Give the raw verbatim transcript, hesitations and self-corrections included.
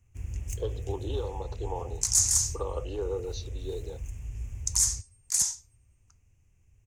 Ell volia el matrimoni, però havia de decidir ella.